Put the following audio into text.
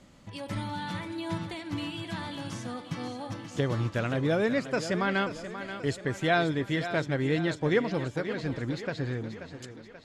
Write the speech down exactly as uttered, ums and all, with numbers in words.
Y otro año te miro a los ojos. Qué bonita la Navidad. En esta semana especial de fiestas navideñas podíamos ofrecerles entrevistas